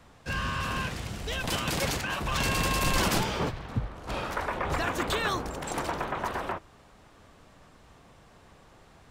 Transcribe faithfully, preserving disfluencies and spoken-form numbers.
That's a kill!